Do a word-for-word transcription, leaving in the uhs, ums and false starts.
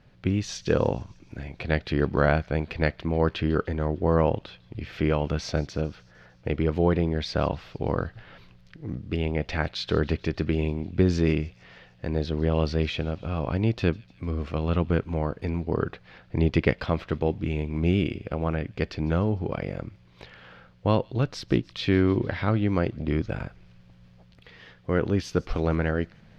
Be still and connect to your breath and connect more to your inner world. You feel the sense of maybe avoiding yourself or being attached or addicted to being busy. And there's a realization of, oh, I need to move a little bit more inward. I need to get comfortable being me. I want to get to know who I am. Well, let's speak to how you might do that, or at least the preliminary